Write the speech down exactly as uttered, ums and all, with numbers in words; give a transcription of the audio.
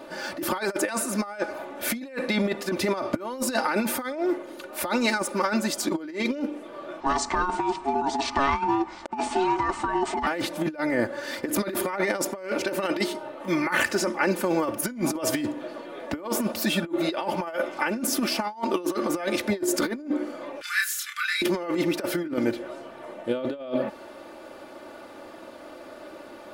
Die Frage ist als erstes mal, viele, die mit dem Thema Börse anfangen, fangen ja erstmal an, sich zu überlegen, was kaufe ich, wo muss ich steigen, wie viel davon, vielleicht wie lange. Jetzt mal die Frage erstmal, Stefan, an dich, macht es am Anfang überhaupt Sinn, sowas wie Börsenpsychologie auch mal anzuschauen, oder sollte man sagen, ich bin jetzt drin und jetzt überlege ich mal, wie ich mich da fühle damit? Ja, da